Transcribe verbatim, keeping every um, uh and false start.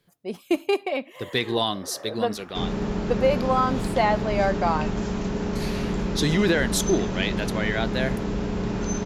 The, the big lungs. Big lungs the, are gone. The big lungs, sadly, are gone. So you were there in school, right? That's why you're out there?